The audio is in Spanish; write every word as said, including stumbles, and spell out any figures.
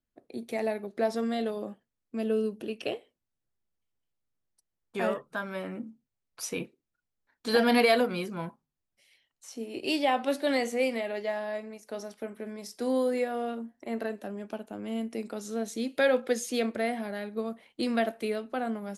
y que a largo plazo me lo, me lo duplique. A ver, Yo también, sí. Yo a- también haría lo mismo. sí, y ya pues con ese dinero ya en mis cosas, por ejemplo, en mi estudio, en rentar mi apartamento, en cosas así, pero pues siempre dejar algo invertido para no